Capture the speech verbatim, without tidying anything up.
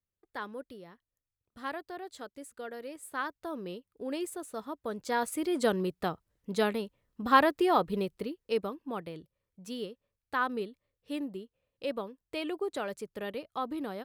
ତାମୋଟିଆ ଭାରତର ଛତିଶଗଡ଼ରେ ସାତ ମେ ଉଣେଇଶଶହ ପଞ୍ଚାଅଶୀରେ ଜନ୍ମିତ ଜଣେ ଭାରତୀୟ ଅଭିନେତ୍ରୀ ଏବଂ ମଡେଲ୍, ଯିଏ ତାମିଲ, ହିନ୍ଦୀ ଏବଂ ତେଲୁଗୁ ଚଳଚ୍ଚିତ୍ରରେ ଅଭିନୟ